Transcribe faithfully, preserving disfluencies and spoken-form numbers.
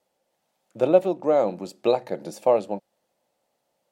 The level ground was blackened as far as one